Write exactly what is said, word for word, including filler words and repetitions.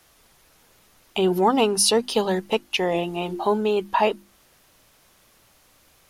A warning circular picturing a homemade pipe.